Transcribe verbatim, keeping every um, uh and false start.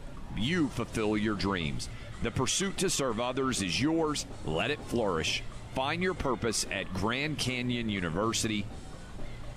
You fulfill your dreams. The pursuit to serve others is yours. Let it flourish. Find your purpose at Grand Canyon University.